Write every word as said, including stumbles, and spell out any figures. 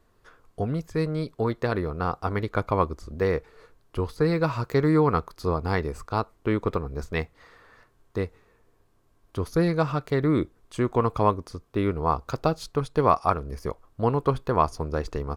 お店に置いてあるようなアメリカ革靴で女性が履けるような靴はないですかということなんですね。で、女性が履ける中古の革靴っていうのは形としてはあるんですよ。ものとしては存在していま